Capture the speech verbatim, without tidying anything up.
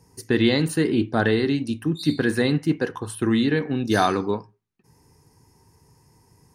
esperienze e i pareri di tutti i presenti per costruire un dialogo.